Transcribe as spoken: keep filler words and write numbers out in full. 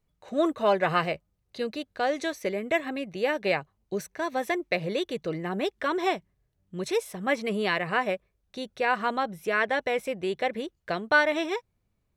खून खौल रहा है क्योंकि कल जो सिलेंडर हमें दिया गया उसका वजन पहले की तुलना में कम है। मुझे समझ नहीं आ रहा है कि क्या हम अब ज्यादा पैसे देकर भी कम पा रहे हैं।